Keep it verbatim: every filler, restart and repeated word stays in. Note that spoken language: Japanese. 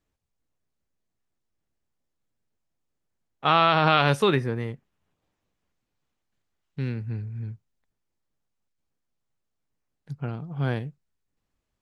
ああ、そうですよね。うん、うん、うん。だから、はい。